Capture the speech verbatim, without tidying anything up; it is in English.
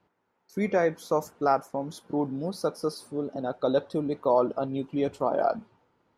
Three types of platforms proved most successful and are collectively called a nuclear triad.